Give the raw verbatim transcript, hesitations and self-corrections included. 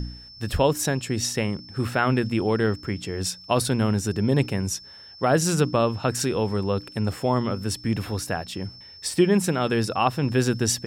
The twelfth century saint who founded the Order of Preachers, also known as the Dominicans, rises above Huxley Overlook in the form of this beautiful statue. Students and others often visit this space